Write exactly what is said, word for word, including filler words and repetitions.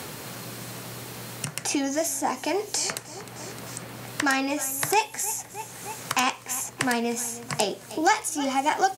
to the second minus six x minus eight. Let's see how that looks.